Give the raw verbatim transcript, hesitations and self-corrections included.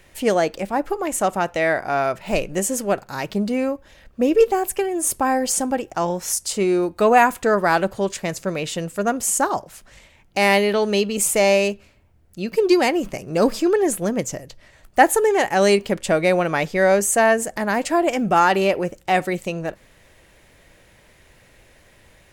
feel like if I put myself out there of, hey, this is what I can do, maybe that's going to inspire somebody else to go after a radical transformation for themselves. And it'll maybe say, you can do anything. No human is limited. That's something that Eliud Kipchoge, one of my heroes, says, and I try to embody it with everything that